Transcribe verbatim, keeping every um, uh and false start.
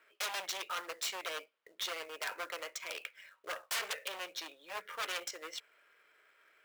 energy on the two-day journey that we're going to take. Whatever energy you put into this